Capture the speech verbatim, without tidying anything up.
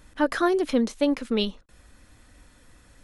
How kind of him to think of me.